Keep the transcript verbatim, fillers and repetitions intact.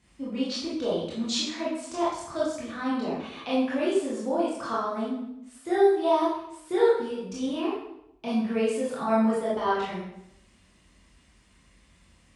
reached the gate when she heard steps close behind her and Grace's voice calling, "Sylvia, Sylvia, dear," and Grace's arm was about her.